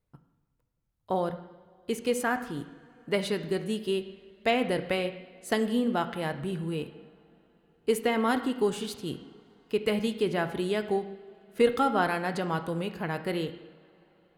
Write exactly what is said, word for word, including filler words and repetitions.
اور اس کے ساتھ ہی دہشت گردی کے پے در پے سنگین واقعات بھی ہوئے۔ استعمار کی کوشش تھی کہ تحریک جعفریہ کو فرقہ وارانہ جماعتوں میں کھڑا کرے۔